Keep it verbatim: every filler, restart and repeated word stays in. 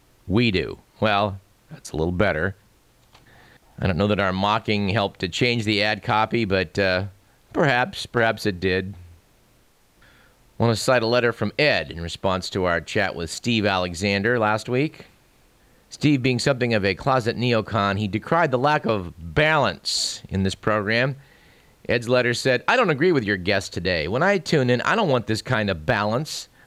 We do. Well, that's a little better. I don't know that our mocking helped to change the ad copy, but uh, perhaps, perhaps it did. I want to cite a letter from Ed in response to our chat with Steve Alexander last week. Steve, being something of a closet neocon, he decried the lack of balance in this program. Ed's letter said, I don't agree with your guest today. When I tune in, I don't want this kind of balance.